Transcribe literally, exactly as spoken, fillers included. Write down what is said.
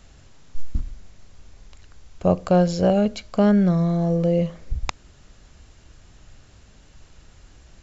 показать каналы